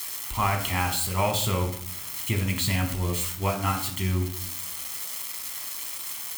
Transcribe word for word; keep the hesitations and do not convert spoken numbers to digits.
podcasts that also give an example of what not to do